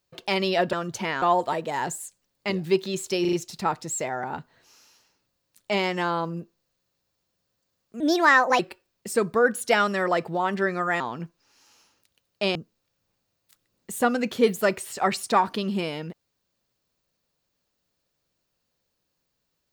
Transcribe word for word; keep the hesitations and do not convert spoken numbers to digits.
any adult town, I guess. And yeah. Vicky stays to talk to Sarah. And um, meanwhile, like, so Bert's down there, like, wandering around. And some of the kids, like, are stalking him.